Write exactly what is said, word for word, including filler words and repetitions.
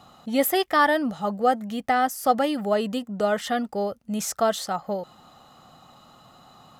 यसै कारण भगवद् गीता सबै वैदिक दर्शनको निष्कर्ष हो।